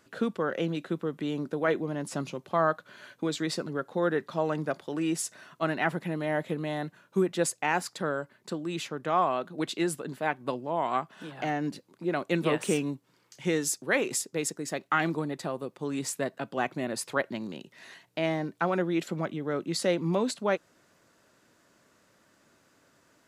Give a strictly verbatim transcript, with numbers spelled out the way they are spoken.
Cooper, Amy Cooper being the white woman in Central Park, who was recently recorded calling the police on an African-American man who had just asked her to leash her dog, which is, in fact, the law, yeah. and, you know, invoking yes. his race, basically saying, I'm going to tell the police that a black man is threatening me. And I want to read from what you wrote. You say, most white